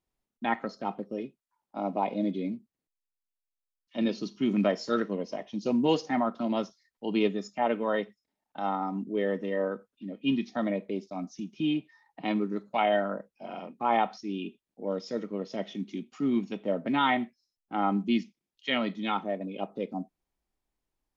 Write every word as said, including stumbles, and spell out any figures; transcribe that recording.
macroscopically uh, by imaging. And this was proven by surgical resection. So most hamartomas will be of this category um, where they're you know, indeterminate based on C T and would require uh, biopsy or surgical resection to prove that they're benign. Um, these generally do not have any uptake on